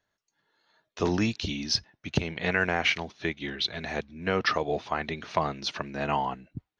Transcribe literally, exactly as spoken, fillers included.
The Leakeys became international figures and had no trouble finding funds from then on.